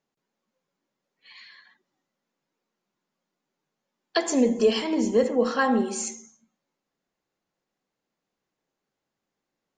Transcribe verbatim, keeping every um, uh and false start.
Ad ttmeddiḥen sdat uxxam-is.